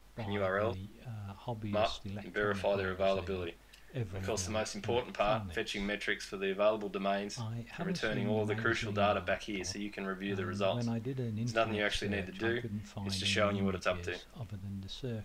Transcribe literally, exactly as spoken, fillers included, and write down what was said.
U R L, uh, but verify their availability. Of course, the most important part, fetching metrics for the available domains and returning all the crucial data back here so you can review the results. There's nothing you actually need to do, it's just showing you what it's up to. Other than the search